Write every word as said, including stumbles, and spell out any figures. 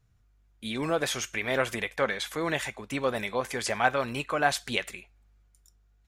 Y uno de sus primeros directores fue un ejecutivo de negocios llamado Nicholas Pietri.